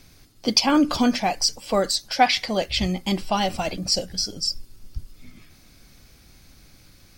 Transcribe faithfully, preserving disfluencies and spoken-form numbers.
The town contracts for its trash collection and firefighting services.